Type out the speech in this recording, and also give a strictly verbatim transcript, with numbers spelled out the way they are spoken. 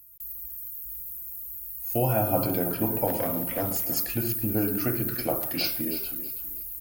Vorher hatte der Klub auf einem Platz des Cliftonville Cricket Club gespielt.